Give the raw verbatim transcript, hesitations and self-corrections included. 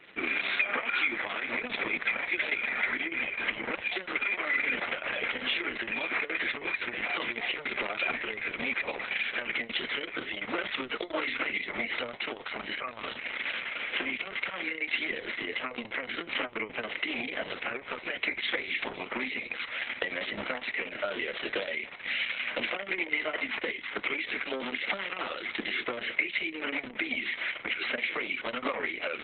Brought to you by Newsweek Magazine. Reading the Western Prime Minister insurance in Moscow to Russia Soviet Yugoslav Andrei Gromyko. American said that the West was always ready to restart talks on disarmament. For the first time in eight years, the Italian President Silvio Berlusconi and the Pope have met to exchange formal greetings. They met in the Vatican earlier today. And finally, in the United States, the police took more than five hours to disperse eighteen million bees, which were set free when a lorry